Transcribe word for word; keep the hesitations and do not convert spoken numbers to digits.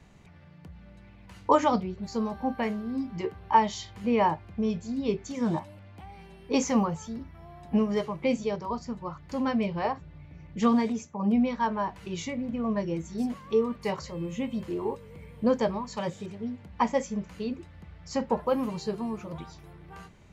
Aujourd'hui, nous sommes en compagnie de H, Léa, Mehdi et Tizona. Et ce mois-ci, nous vous avons le plaisir de recevoir Thomas Mehrer, journaliste pour Numérama et Jeux Vidéo Magazine et auteur sur le jeu vidéo, notamment sur la série Assassin's Creed, ce pourquoi nous le recevons aujourd'hui.